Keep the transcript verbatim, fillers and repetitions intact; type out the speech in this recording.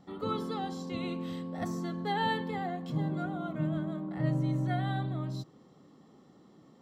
گذاشتی دست برگرد کنارم عزیزم.